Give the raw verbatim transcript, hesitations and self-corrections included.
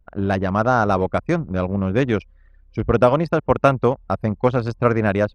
la llamada a la vocación de algunos de ellos. Sus protagonistas, por tanto, hacen cosas extraordinarias